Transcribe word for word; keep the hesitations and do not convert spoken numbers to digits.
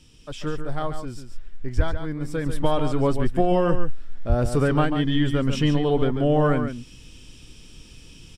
Not sure if the house is exactly in the same spot as it was before, uh, so they might need to use that machine a little bit more and